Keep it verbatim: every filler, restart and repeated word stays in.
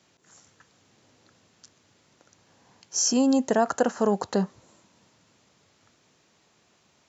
синий трактор фрукты